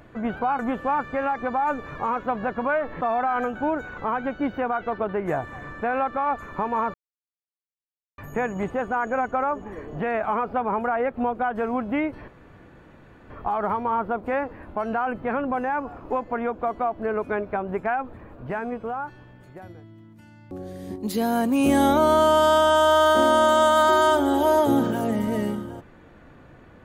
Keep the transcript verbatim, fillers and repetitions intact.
विश्वास विश्वास केला के बाद अहाँ सब देखबै तोहरा आनंदपुर अहाँ के की सेवा कऽ कऽ दैया तै लऽ कऽ हम अहाँ फेर विशेष आग्रह करब जे अहाँ सब हमरा एक मौका जरूर दी और हम अहाँ सबके पंडाल केहन बनायब वो प्रयोग कऽ कऽ अपने लोकनि के हम दिखायब। जय मिथिला जय मैथिली। जानिया